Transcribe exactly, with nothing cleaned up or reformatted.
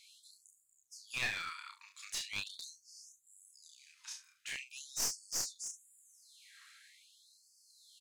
Et euh, on continue d'une